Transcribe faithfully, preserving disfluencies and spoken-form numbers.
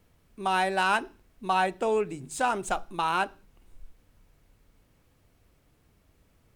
賣懶賣到年三十晚